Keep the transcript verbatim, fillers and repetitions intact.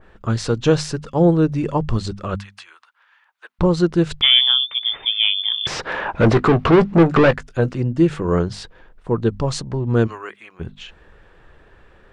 I suggested only the opposite attitude, the positive and the complete neglect and indifference for the possible memory image.